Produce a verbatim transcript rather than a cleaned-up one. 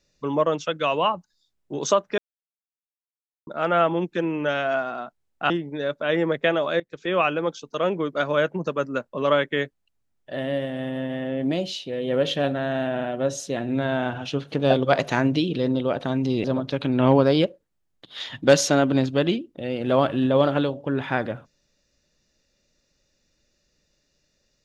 بالمره نشجع بعض. وقصاد كده انا ممكن آه، أي- في اي مكان او اي كافيه واعلمك شطرنج، ويبقى هوايات متبادله، ولا رايك ايه؟ آه ماشي يا باشا. انا بس يعني انا هشوف كده الوقت عندي، لان الوقت عندي زي ما قلت لك ان هو ضيق. بس انا بالنسبه لي آه، لو لو انا هلغي كل حاجه